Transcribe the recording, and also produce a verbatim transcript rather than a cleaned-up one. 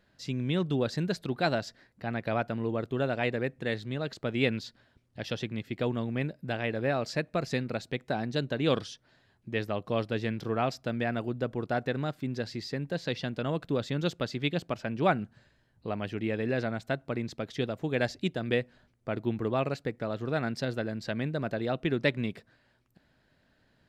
cinc mil dues-centes trucades, que han acabat amb l'obertura de gairebé tres mil expedients. Això significa un augment de gairebé el set per cent respecte a anys anteriors. Des del cos d'agents rurals també han hagut de portar a terme fins a sis-centes seixanta-nou actuacions específiques per Sant Joan. La majoria d'elles han estat per inspecció de fogueres i també per comprovar el respecte a les ordenances de llançament de material pirotècnic.